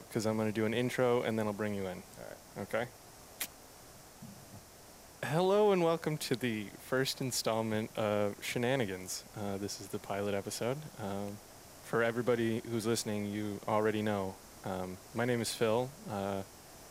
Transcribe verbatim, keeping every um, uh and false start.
because I'm going to do an intro and then I'll bring you in. All right. Okay? Hello and welcome to the first installment of Shenanigans. Uh, this is the pilot episode. Um, for everybody who's listening, you already know. Um, my name is Phil. Uh,